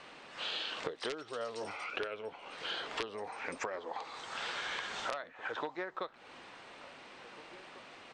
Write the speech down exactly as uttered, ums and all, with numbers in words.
Right there's razzle, dazzle, frizzle, and frazzle. Alright, let's go get it cooked.